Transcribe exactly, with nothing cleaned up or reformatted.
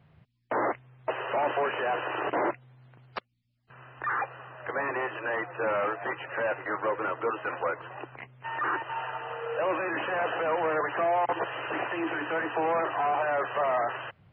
All four shafts. Command Engine eight, uh, repeat your traffic. You're broken up. Go to simplex. Elevator shaft failed where we called. sixteen through thirty-four. I'll have uh,